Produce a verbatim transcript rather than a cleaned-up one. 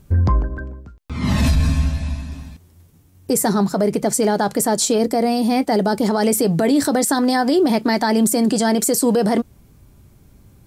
इस अहम खबर की तफसीलात आपके साथ शेयर कर रहे हैं। तलबा के हवाले से बड़ी खबर सामने आ गई। महकमा तालीम सिंध की जानिब से सूबे भर